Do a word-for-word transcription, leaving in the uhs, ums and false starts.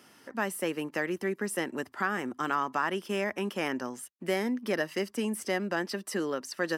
by saving thirty-three percent with Prime on all body care and candles. Then get a fifteen stem bunch of tulips for just